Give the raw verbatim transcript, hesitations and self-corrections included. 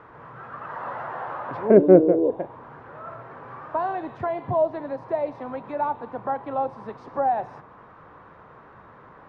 Finally, the train pulls into the station. We get off the Tuberculosis Express.